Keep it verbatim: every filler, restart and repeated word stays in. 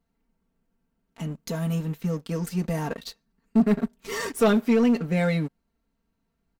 and don't even feel guilty about it. So I'm feeling very